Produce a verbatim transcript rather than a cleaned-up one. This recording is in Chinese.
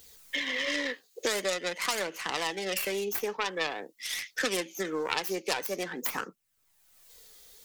对对对，太有才了，那个声音切换的特别自如，而且表现力很强。